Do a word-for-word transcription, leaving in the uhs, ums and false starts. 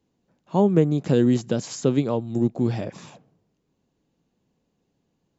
how many calories does serving of Muruku have